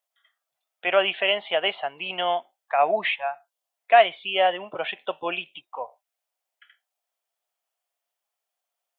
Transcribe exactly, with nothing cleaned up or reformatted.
Pero a diferencia de Sandino, Cabuya carecía de un proyecto político.